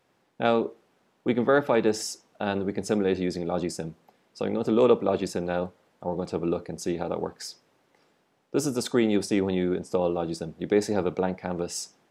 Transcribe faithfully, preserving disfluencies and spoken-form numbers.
Now, we can verify this and we can simulate it using Logisim. So I'm going to load up Logisim now, and we're going to have a look and see how that works. This is the screen you'll see when you install Logisim. You basically have a blank canvas